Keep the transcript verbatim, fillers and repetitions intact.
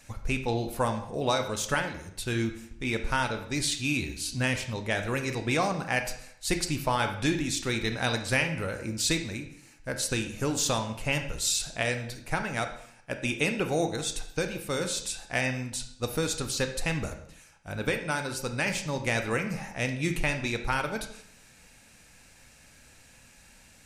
people from all over Australia to be a part of this year's national gathering. It'll be on at sixty-five Doody Street in Alexandra in Sydney. That's the Hillsong campus. And coming up at the end of August, thirty-first and the first of September, an event known as the National Gathering, and you can be a part of it.